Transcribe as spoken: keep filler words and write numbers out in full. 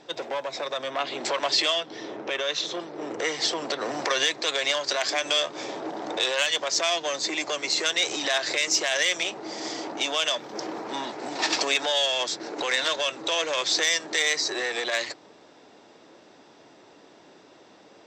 Te puedo pasar también más información, pero eso es un, es un, un proyecto que veníamos trabajando desde el año pasado con Silicon Misiones y la agencia ADEMI. Y bueno, estuvimos coordinando con todos los docentes de, de la escuela